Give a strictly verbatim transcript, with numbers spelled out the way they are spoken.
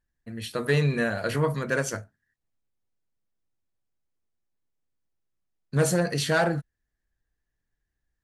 مش طبيعي إن أشوفها في مدرسة. مثلا الشعر.